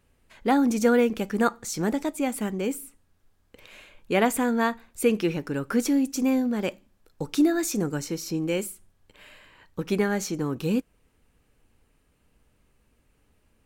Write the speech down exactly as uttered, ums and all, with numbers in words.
ラウンジ常連客の島田克也さんです。屋良さんはせんきゅうひゃくろくじゅういちねん生まれ、沖縄市のご出身です。沖縄市の芸